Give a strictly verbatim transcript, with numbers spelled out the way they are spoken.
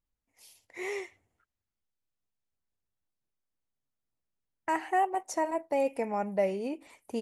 À ha, matcha latte, cái món đấy thì